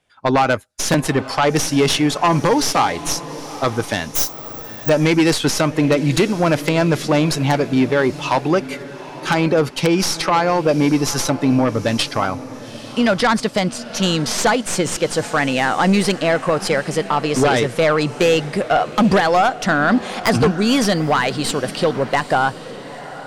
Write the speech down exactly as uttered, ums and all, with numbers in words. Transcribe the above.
a lot of sensitive privacy issues on both sides of the fence. That maybe this was something that you didn't want to fan the flames and have it be a very public kind of case trial, that maybe this is something more of a bench trial. You know, John's defense team cites his schizophrenia. I'm using air quotes here because it obviously right. is a very big uh, umbrella term as mm-hmm. the reason why he sort of killed Rebecca.